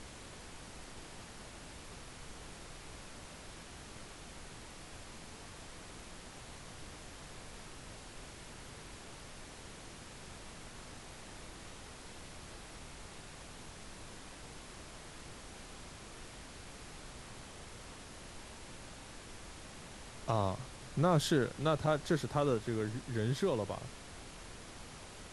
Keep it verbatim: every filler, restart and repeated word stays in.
啊，那是那他这是他的这个人设了吧？